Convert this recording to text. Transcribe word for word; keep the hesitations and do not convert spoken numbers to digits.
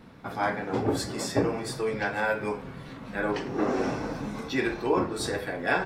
A vaga na U F S C, se não estou enganado, era o diretor do C F H.